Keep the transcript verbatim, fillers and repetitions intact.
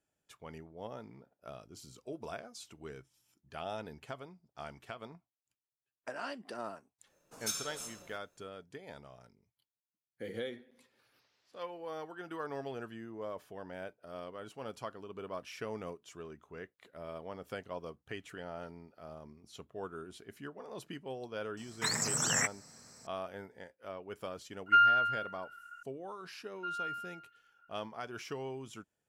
twenty-one. Uh, this is Oblast with Don and Kevin. I'm Kevin. And I'm Don. And tonight we've got uh, Dan on. Hey, hey. So uh, we're going to do our normal interview uh, format. Uh, I just want to talk a little bit about show notes really quick. Uh, I want to thank all the Patreon um, supporters. If you're one of those people that are using Patreon uh, and uh, with us, you know, we have had about four shows, I think, um, either shows or